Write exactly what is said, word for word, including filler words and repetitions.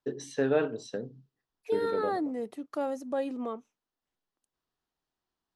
Se- sever misin Türk adam? Yani Türk kahvesi bayılmam.